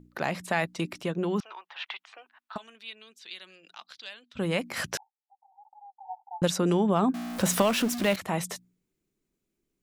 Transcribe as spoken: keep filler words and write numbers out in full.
gleichzeitig Diagnosen unterstützen, kommen wir nun zu Ihrem aktuellen Projekt, der Sonova. Das Forschungsprojekt heißt